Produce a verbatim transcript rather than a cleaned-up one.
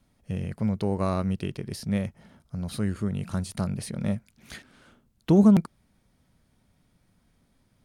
えー、この動画を見ていてですね、あのそういうふうに感じたんですよね。動画の